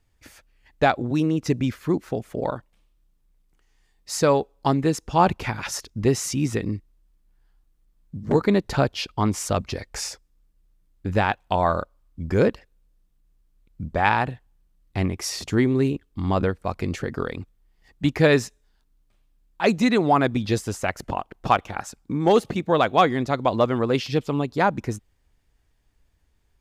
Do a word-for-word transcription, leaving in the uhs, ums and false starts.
that we need to be fruitful for. So on this podcast, this season, we're going to touch on subjects that are good, bad, and extremely motherfucking triggering. Because I didn't want to be just a sex pod- podcast. Most people are like, wow, you're going to talk about love and relationships? I'm like, yeah, because